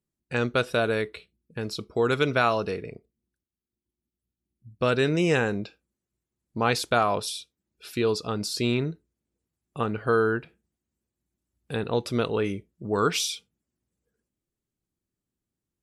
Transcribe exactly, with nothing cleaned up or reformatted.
empathetic, and supportive and validating. But in the end, my spouse feels unseen, unheard, and ultimately worse.